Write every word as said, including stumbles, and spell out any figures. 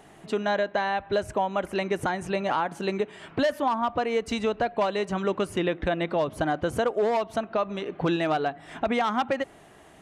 चुनना रहता है, प्लस कॉमर्स लेंगे, साइंस लेंगे, आर्ट्स लेंगे, प्लस वहाँ पर ये चीज़ होता है कॉलेज हम लोग को सिलेक्ट करने का ऑप्शन आता है। सर वो ऑप्शन कब खुलने वाला है? अब यहाँ पे